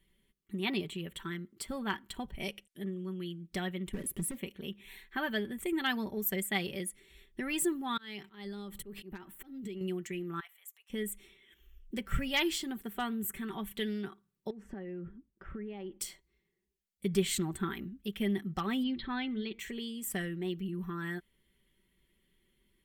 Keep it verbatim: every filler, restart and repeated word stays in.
and the energy of time till that topic, and when we dive into it specifically. However, the thing that I will also say is the reason why I love talking about funding your dream life is because the creation of the funds can often also create additional time. It can buy you time, literally. So maybe you hire